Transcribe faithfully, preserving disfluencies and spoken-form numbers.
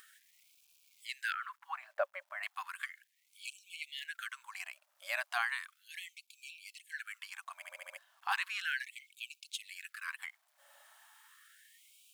இந்த அணுப்போரில் தப்பி பிழைப்பவர்கள் இருமயமான கடுங்குளிரை ஏறத்தாழ ஓராண்டுக்கு மேல் எதிர்கொள்ள வேண்டியிருக்கும் அறிவியலாளர்கள் கணித்துச் சொல்லி இருக்கிறார்கள்.